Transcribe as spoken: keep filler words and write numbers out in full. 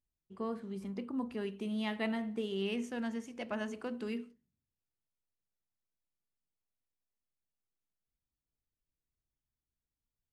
suficiente, como que hoy tenía ganas de eso. No sé si te pasa así con tu hijo.